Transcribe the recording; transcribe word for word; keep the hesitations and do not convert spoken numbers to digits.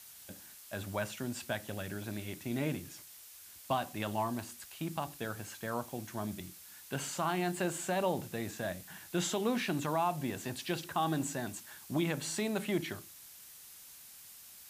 as Western speculators in the eighteen eighties. But the alarmists keep up their hysterical drumbeat. The science is settled, they say. The solutions are obvious. It's just common sense. We have seen the future.